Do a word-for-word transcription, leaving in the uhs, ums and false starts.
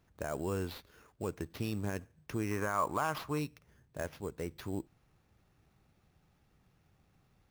That was what the team had tweeted out last week. That's what they tweeted.